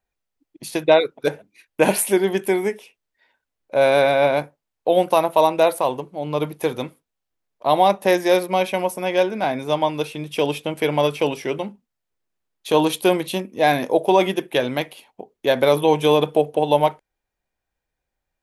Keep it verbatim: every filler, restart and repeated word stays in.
İşte der, de- dersleri bitirdik. Ee, on tane falan ders aldım. Onları bitirdim. Ama tez yazma aşamasına geldi, aynı zamanda şimdi çalıştığım firmada çalışıyordum. Çalıştığım için yani okula gidip gelmek, yani biraz da hocaları pohpohlamak